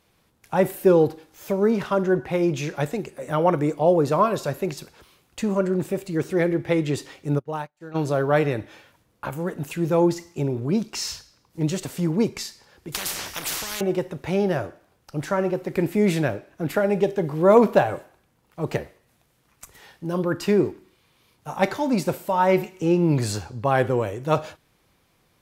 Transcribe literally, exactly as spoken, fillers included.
I've filled three hundred pages. I think, I want to be always honest, I think it's two hundred fifty or three hundred pages in the black journals I write in. I've written through those in weeks, in just a few weeks, because I'm trying to get the pain out. I'm trying to get the confusion out. I'm trying to get the growth out. Okay. Number two, I call these the five ings, by the way. The